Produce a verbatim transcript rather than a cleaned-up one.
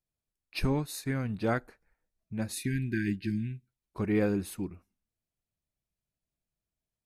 Cho Seon-jak nació en Daejeon, Corea del Sur.